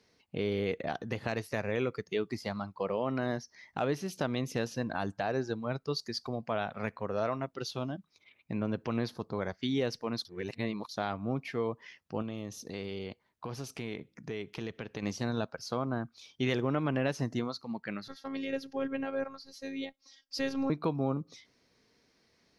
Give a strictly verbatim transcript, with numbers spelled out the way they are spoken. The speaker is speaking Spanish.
eh, a- dejar este arreglo que te digo que se llaman coronas. A veces también se hacen altares de muertos, que es como para recordar a una persona, en donde pones fotografías, pones que le gustaba mucho, pones eh, cosas que, de- que le pertenecían a la persona, y de alguna manera sentimos como que nuestros familiares vuelven a vernos ese día. O sea, es muy común